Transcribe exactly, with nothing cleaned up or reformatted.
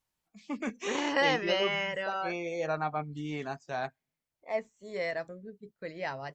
E È io l'ho vista vero. che era una bambina, cioè. Eh sì, era proprio piccolina, ma